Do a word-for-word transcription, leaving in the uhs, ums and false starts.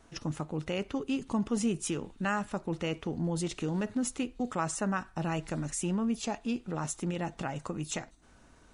fakultetu i kompoziciju na Fakultetu muzičke umetnosti u klasama Rajka Maksimovića i Vlastimira Trajkovića.